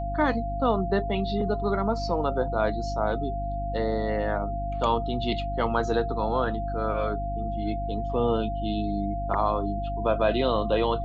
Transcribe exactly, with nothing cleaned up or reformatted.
Cara, então, depende da programação, na verdade, sabe? É, Então, tem dia tipo, que é mais eletrônica, tem dia que tem funk e tal, e tipo, vai variando. Aí ontem